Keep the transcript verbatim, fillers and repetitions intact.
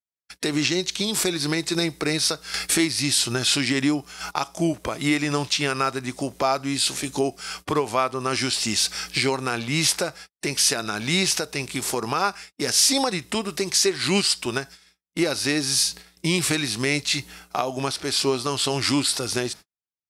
Teve gente que, infelizmente, na imprensa fez isso, né? Sugeriu a culpa, e ele não tinha nada de culpado, e isso ficou provado na justiça. Jornalista tem que ser analista, tem que informar, e, acima de tudo, tem que ser justo, né? E, às vezes, infelizmente, algumas pessoas não são justas, né?